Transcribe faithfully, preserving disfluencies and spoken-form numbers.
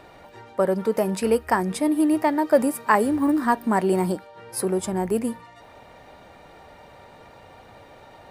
परंतु त्यांची लेक कांचन हिने त्यांना कधीच आई म्हणून हाक मारली नाही. सुलोचना दीदी